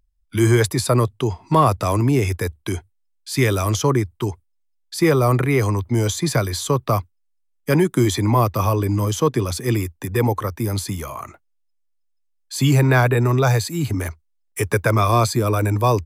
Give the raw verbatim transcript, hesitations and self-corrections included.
Lyhyesti sanottu, maata on miehitetty, siellä on sodittu, siellä on riehunut myös sisällissota, ja nykyisin maata hallinnoi sotilaseliitti demokratian sijaan. Siihen nähden on lähes ihme, että tämä aasialainen valtio